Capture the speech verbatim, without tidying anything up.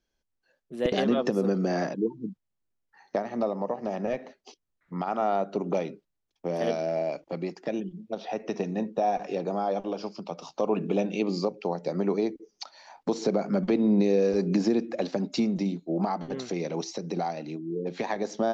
زي ايه يعني بقى انت ما بالظبط؟ ما- الواحد، يعني احنا لما رحنا هناك معانا تور جايد، ف... حلو. فبيتكلم بقى في حته ان انت يا جماعه يلا شوف انتوا هتختاروا البلان ايه بالظبط وهتعملوا ايه. بص بقى ما بين جزيره الفانتين دي ومعبد امم. فيلة والسد العالي، وفي حاجه اسمها